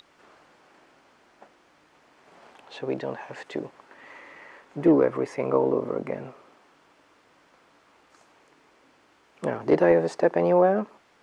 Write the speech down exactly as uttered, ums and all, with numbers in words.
so we don't have to do everything all over again. Now, did I overstep anywhere?